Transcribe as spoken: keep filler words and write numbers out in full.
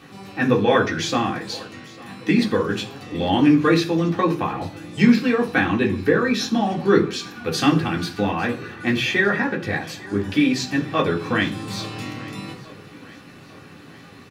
and the larger size. These birds, long and graceful in profile, usually are found in very small groups, but sometimes fly and share habitats with geese and other cranes.